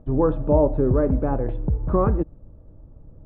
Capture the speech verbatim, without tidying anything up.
The worst ball to righty batters. Cron is